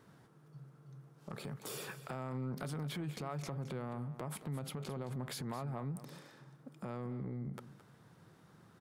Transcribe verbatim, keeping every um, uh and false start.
Okay. Ähm, also natürlich klar, ich glaube, der Buff, den wir jetzt mittlerweile auf maximal haben, ähm,